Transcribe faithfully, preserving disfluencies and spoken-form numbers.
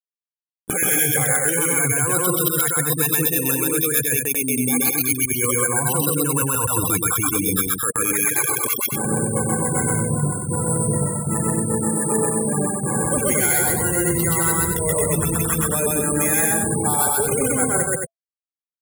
Download subscribe to the and when we do that thing in the next video, and also let me know what else you like to see in this Hey guys, my name is John, or